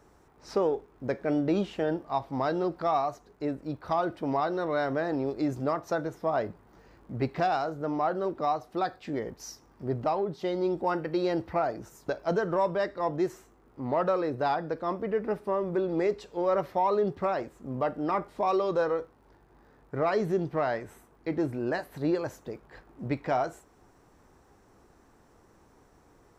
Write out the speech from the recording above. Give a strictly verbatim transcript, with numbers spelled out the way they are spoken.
So the condition of marginal cost is equal to marginal revenue is not satisfied because the marginal cost fluctuates without changing quantity and price. The other drawback of this model is that the competitor firm will match over a fall in price but not follow the rise in price. It is less realistic because